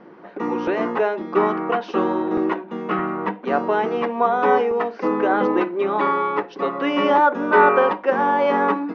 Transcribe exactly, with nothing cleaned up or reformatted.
Уже как год прошел, я понимаю с каждым днем, что ты одна такая.